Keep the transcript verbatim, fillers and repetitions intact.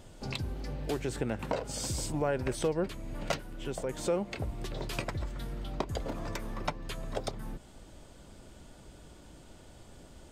We're just gonna slide this over, just like so.